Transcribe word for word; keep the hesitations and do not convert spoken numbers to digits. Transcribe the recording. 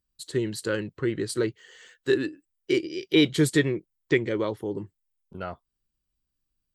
Tombstone previously, that it, it just didn't didn't go well for them. No.